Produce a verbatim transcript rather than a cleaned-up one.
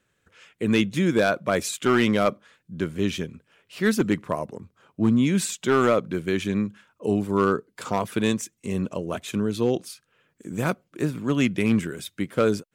And they do that by stirring up division. Here's a big problem. When you stir up division over confidence in election results, that is really dangerous because